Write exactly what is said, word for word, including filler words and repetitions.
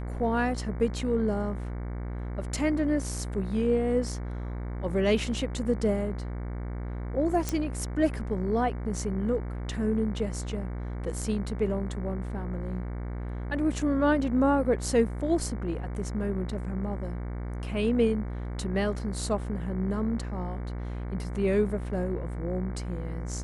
quiet, habitual love, of tenderness for years, of relationship to the dead, all that inexplicable likeness in look, tone and gesture that seemed to belong to one family, and which reminded Margaret so forcibly at this moment of her mother, came in to melt and soften her numbed heart into the overflow of warm tears.